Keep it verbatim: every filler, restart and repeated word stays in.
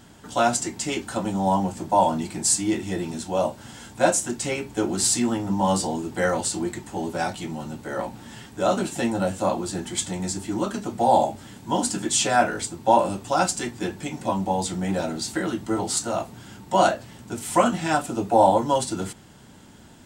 plastic tape coming along with the ball, and you can see it hitting as well. That's the tape that was sealing the muzzle of the barrel so we could pull a vacuum on the barrel. The other thing that I thought was interesting is if you look at the ball, most of it shatters. The, ball, the plastic that ping pong balls are made out of is fairly brittle stuff. But the front half of the ball, or most of the